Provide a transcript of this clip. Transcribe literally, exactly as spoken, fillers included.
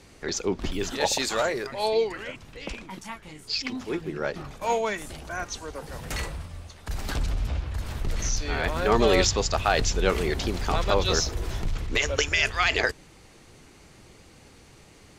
There's O P as well. Yeah, she's right. Oh, she's completely right. Oh wait, that's where they're coming from. Let's see. Right, normally you're supposed to hide so they don't know your team comp. However, manly man Reinhardt.